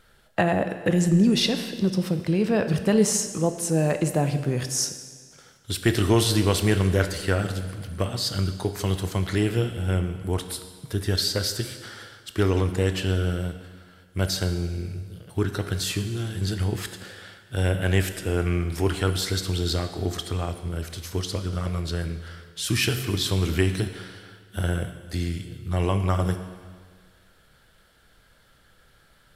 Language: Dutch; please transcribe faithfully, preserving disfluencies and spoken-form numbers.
Uh, er is een nieuwe chef in het Hof van Kleve. Vertel eens, wat uh, is daar gebeurd? Dus Peter Goossens die was meer dan dertig jaar de, de baas en de kok van het Hof van Kleve. Uh, wordt dit jaar zestig. Speelde al een tijdje met zijn horecapensioen in zijn hoofd. Uh, en heeft um, vorig jaar beslist om zijn zaak over te laten. Hij heeft het voorstel gedaan aan zijn souschef, Floris van der Veken, uh, die na lang nadenken